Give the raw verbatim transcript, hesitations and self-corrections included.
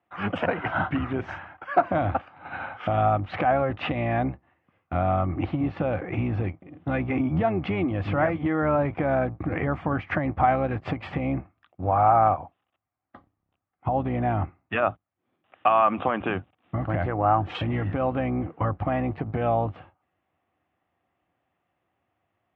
It's like Beavis. um, Skylar Chan. Um, he's a he's a like a young genius, right? You were like a Air Force trained pilot at sixteen. Wow. How old are you now? Yeah, uh, I'm twenty-two. Okay. twenty-two. Wow. And you're building or planning to build